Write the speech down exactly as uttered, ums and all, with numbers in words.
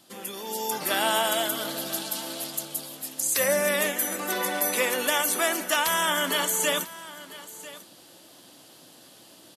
Sé que las ventanas se